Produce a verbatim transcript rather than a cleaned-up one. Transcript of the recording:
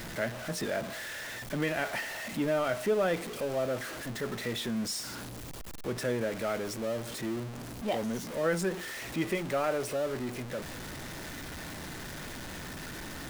Okay, I see that. I mean, I, you know, I feel like a lot of interpretations would tell you that God is love too. Yes. Or, or is it? Do you think God is love, or do you think that?